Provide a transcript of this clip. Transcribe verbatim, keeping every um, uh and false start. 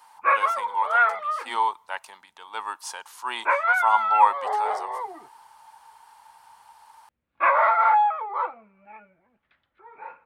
anything, Lord, that can be healed, that can be delivered, set free from, Lord, because of